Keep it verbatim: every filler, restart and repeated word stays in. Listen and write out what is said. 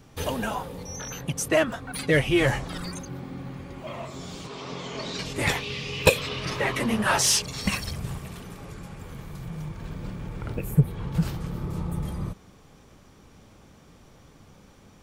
Oh no, it's them. They're here. They're beckoning us.